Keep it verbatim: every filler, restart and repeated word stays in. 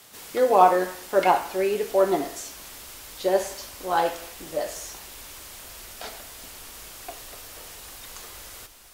your water for about three to four minutes, just like this.